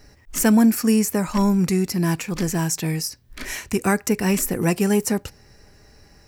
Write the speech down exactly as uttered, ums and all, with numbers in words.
Someone flees their home due to natural disasters. The Arctic ice that regulates our planet